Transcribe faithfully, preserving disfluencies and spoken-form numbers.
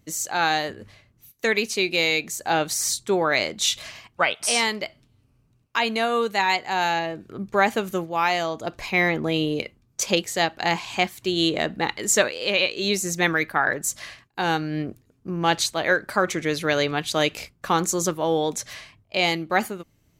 uh, thirty-two gigs of storage. Right. And I know that uh, Breath of the Wild apparently takes up a hefty amount. So it uses memory cards, um, much like, or cartridges really, much like consoles of old. And Breath of the